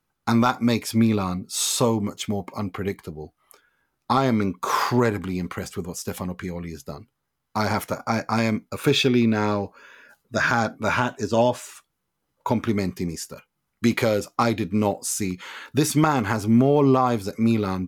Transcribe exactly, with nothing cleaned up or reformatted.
And that makes Milan so much more unpredictable. I am incredibly impressed with what Stefano Pioli has done. I have to. I, I am officially now. The hat. The hat is off. Complimenti, mister. Because I did not see this man has more lives at Milan